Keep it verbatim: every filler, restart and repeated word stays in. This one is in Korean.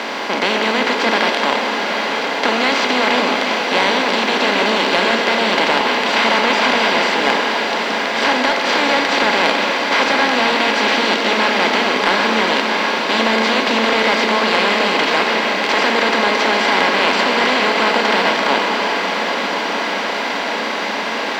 네 명을 붙잡아갔고 동년 십이월은 야인 이백여 명이 영연땅에 이르러 사람을 살해하였으며 선덕 칠 년 칠월에 하저방 야인의 지휘 이맘라 등 아흔 명이 이만주의 비문을 가지고 여연에 이르러 조선으로 도망쳐온 사람의 소견을 요구하고 돌아갔고